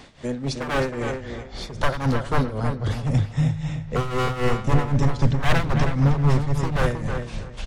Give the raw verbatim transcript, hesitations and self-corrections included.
El míster eh, se está ganando el sueldo, ¿eh? Porque eh, tiene veintidós titulares, lo tiene muy muy difícil. Eh,